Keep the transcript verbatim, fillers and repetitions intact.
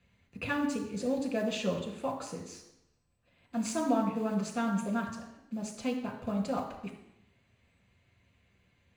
The county is altogether short of foxes, and someone who understands the matter must take that point up.